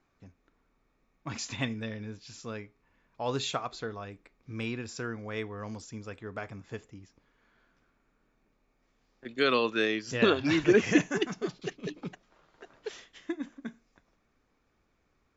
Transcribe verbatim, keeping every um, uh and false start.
like standing there, and it's just like all the shops are like made a certain way where it almost seems like you're back in the fifties. The good old days. Yeah.